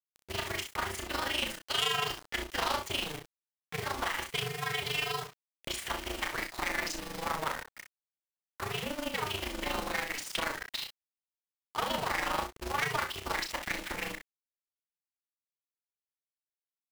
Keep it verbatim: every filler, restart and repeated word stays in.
The responsibility is ugh, adulting. And the last thing you want to do is something that requires more work. Or maybe we don't even know where to start. All the while, more and more people are suffering from